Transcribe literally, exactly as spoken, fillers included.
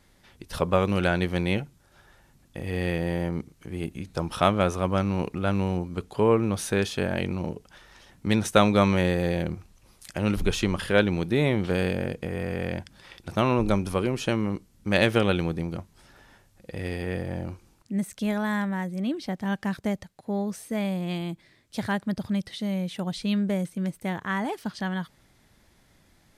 התחברנו אליה אני וניר, והיא תמכה ועזרה בנו, לנו בכל נושא שהיינו, מן הסתם גם היינו נפגשים אחרי הלימודים, ונתנו לנו גם דברים שהם מעבר ללימודים גם. נזכיר למאזינים שאתה לקחת את הקורס כחלק מתוכנית שורשים בסמסטר א', עכשיו אנחנו...